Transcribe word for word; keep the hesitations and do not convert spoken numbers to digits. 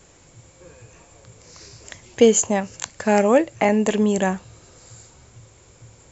песня король эндер мира